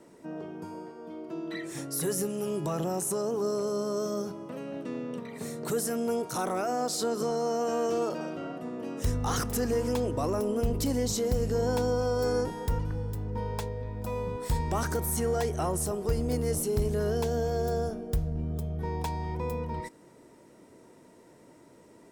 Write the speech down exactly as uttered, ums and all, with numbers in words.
Сөзімнің барасылы, көзімнің қарашығы, ақ тілегің балаңның келешегі. Бақыт сыйлай алсам ғой мен еселі.